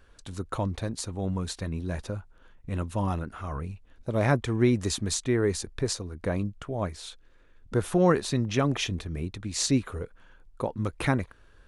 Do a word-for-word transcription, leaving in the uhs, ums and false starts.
of the contents of almost any letter in a violent hurry that I had to read this mysterious epistle again twice, before its injunction to me to be secret got mechanical.